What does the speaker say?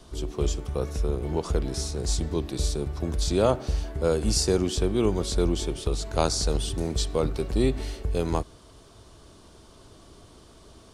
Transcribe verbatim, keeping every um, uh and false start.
უფრო ესე ვთქვათ, მოხელის სიბოტის ფუნქცია ის სერვისები, რომელიც სერვისებსაც გასცემს მუნიციპალიტეტი